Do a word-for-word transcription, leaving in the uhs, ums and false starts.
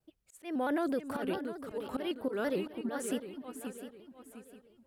ସେ ମନ ଦୁଃଖରେ ପୋଖରୀ କୂଳରେ ବସି